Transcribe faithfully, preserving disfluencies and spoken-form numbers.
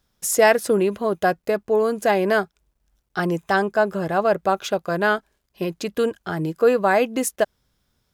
रस्त्यार सुणीं भोंवतात तें पळोवन जायना आनी तांकां घरा व्हरपाक शकना हें चिंतून आनीकय वायट दिसता.